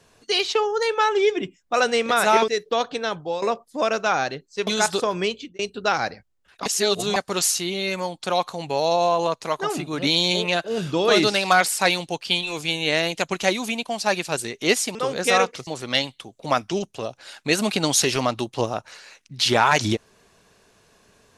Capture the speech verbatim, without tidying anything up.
deixa o Neymar livre. Fala, Neymar, Exato. eu te toque na bola fora da área. Você vai ficar do... somente dentro da área. Os seus se aproximam, trocam bola, trocam Não, figurinha. Um, um, dois. Quando o Neymar sai um pouquinho, o Vini entra, porque aí o Vini consegue fazer esse não exato, quero... movimento com uma dupla, mesmo que não seja uma dupla diária,